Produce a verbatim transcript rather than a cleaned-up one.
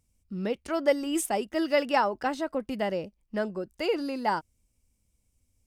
ಮೆಟ್ರೋದಲ್ಲಿ ಸೈಕಲ್‌ಗಳ್ಗೆ ಅವ್ಕಾಶ ಕೊಟ್ಟಿದಾರೆ, ನಂಗೊತ್ತೇ ಇರ್ಲಿಲ್ಲ.